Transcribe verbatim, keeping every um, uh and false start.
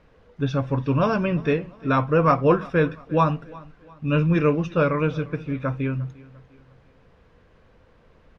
Desafortunadamente, la prueba Goldfeld-Quandt no es muy robusta a errores de especificación.